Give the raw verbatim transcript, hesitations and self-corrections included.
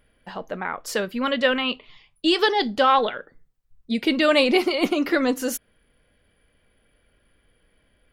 help them out. So if you want to donate even a dollar, you can donate in increments of